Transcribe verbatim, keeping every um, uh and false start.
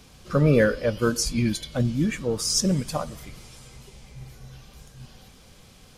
Premiere adverts used unusual cinematography.